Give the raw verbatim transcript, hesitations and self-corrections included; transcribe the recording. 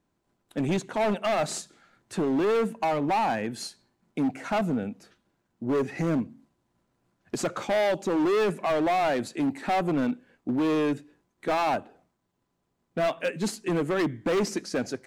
And he's calling us to live our lives in covenant with him. It's a call to live our lives in covenant with God. Now, just in a very basic sense, a